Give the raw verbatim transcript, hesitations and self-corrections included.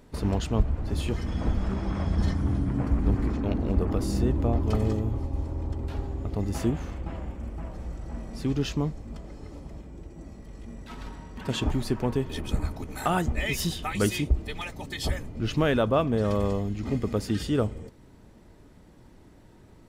C'est mon chemin, c'est sûr. Donc on, on doit passer par... Euh... Attendez, c'est où? C'est où le chemin? Putain, je sais plus où c'est pointé. J'ai besoin d'un coup de main. Ah, hey, ici. Bah ici. Fais-moi la courte échelle. Le chemin est là-bas, mais euh, du coup on peut passer ici là.